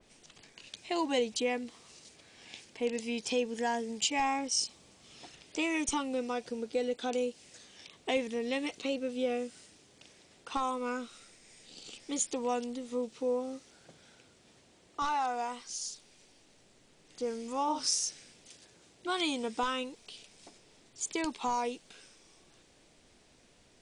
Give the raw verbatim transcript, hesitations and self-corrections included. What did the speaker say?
Hillbilly Jim. Pay-per-view tables, ladders and chairs. Dario Tonga and Michael McGillicuddy. Over the Limit pay-per-view. Karma. Mister Wonderful Paul. I R S. Jim Ross. Money in the Bank. Steel Pipe.